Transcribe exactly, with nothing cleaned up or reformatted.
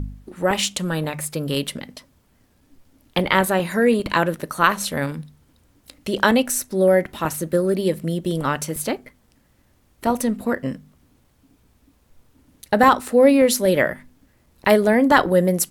rush to my next engagement. And as I hurried out of the classroom, the unexplored possibility of me being autistic felt important. About four years later, I learned that women's